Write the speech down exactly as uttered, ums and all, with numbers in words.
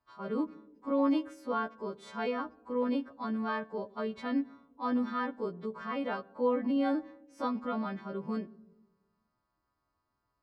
हरू क्रोनिक स्वादको क्षय, क्रोनिक अनुहारको ऐठन, अनुहारको दुखाइ र कोर्नियल संक्रमणहरू हुन्।